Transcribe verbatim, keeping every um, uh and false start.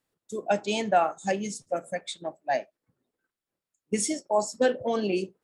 to attain the highest perfection of life. This is possible only